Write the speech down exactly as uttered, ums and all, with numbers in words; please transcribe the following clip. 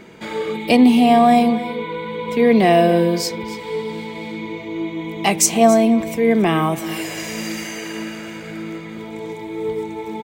Inhaling through your nose, exhaling through your mouth.